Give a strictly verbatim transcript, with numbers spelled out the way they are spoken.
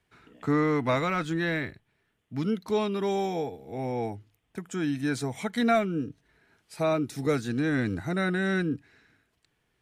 그 마가라 중에 문건으로 어, 특조위기에서 확인한 사안 두 가지는 하나는